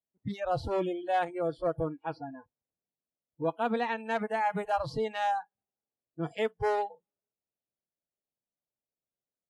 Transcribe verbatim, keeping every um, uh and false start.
في رسول الله أسوة حسنة. وقبل أن نبدأ بدرسنا نحب